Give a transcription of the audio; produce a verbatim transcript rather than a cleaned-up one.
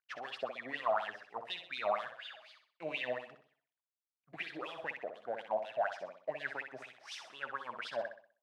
to which point you realize, or think we are, and because we all think what's going on twice, like, and there's like this sliver of a percent